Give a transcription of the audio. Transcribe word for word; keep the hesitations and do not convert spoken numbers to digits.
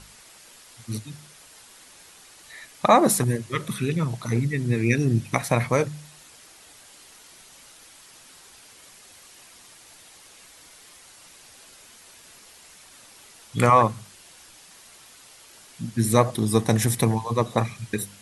بالظبط. اه بس برضه خلينا واقعيين ان الريال مش في احسن احواله. اه بالظبط بالظبط، انا شفت الموضوع ده بصراحه.